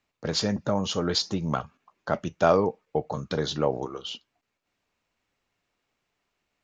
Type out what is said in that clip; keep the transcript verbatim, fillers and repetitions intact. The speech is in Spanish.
Presenta un solo estigma, capitado o con tres lóbulos.